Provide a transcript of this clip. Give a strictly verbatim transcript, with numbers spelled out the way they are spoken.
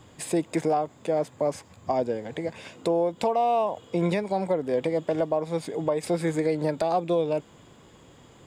इससे इक्कीस लाख के आसपास आ जाएगा, ठीक है। तो थोड़ा इंजन कम कर दिया, ठीक है। पहले बारह सौ बाईस सौ सी सी का इंजन था, अब दो हज़ार